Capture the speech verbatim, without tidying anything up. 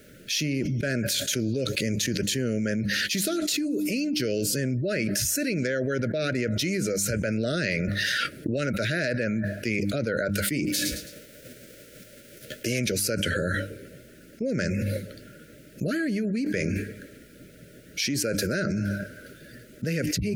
She bent to look into the tomb, and she saw two angels in white sitting there where the body of Jesus had been lying, one at the head and the other at the feet. The angel said to her, "Woman, why are you weeping?" She said to them, "They have taken